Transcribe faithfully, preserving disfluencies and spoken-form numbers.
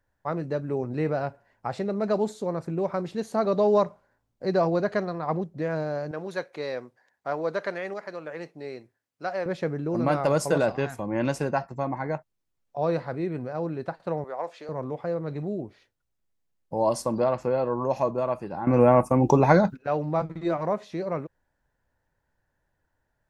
وعامل ده بلون ليه بقى؟ عشان لما اجي ابص وانا في اللوحه مش لسه هاجي ادور ايه ده، هو ده كان عمود ده نموذج كام، هو ده كان عين واحد ولا عين اتنين. لا يا باشا طب باللون ما انت انا بس اللي خلاص عارف. هتفهم، يعني الناس اللي تحت فاهمه حاجه؟ اه يا حبيبي، المقاول اللي تحت لو ما بيعرفش يقرا اللوحه يبقى ما جيبوش. هو اصلا بيعرف يقرا اللوحه وبيعرف يتعامل ويعرف يعمل كل حاجه. لو ما بيعرفش يقرا اللوحه